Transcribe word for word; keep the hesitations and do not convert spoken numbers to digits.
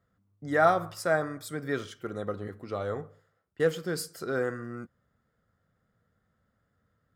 Ja wypisałem w sumie dwie rzeczy, które najbardziej mnie wkurzają. Pierwsze to jest... Um,